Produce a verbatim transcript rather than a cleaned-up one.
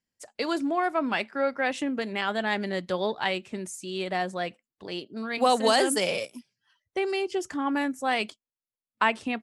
it was more of a microaggression, but now that I'm an adult, I can see it as like blatant racism. What was it? They made just comments like, I can't